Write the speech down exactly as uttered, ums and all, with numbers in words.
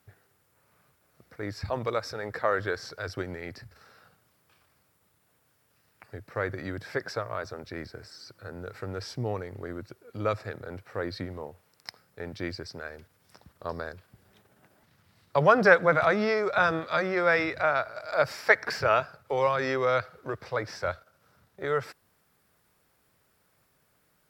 Please humble us and encourage us as we need. We pray that you would fix our eyes on Jesus and that from this morning we would love him and praise you more. In Jesus' name, amen. I wonder whether, are you um, are you a, uh, a fixer or are you a replacer? You're a